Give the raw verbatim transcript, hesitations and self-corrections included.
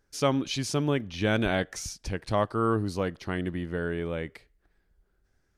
Some she's some like Gen X TikToker who's like trying to be very like